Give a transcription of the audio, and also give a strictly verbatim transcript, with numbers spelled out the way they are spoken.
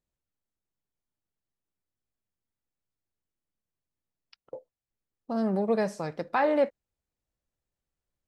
저는 모르겠어요. 이렇게 빨리